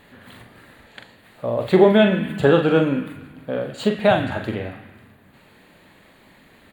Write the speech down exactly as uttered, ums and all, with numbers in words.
어, 어떻게 보면 제자들은 실패한 자들이에요.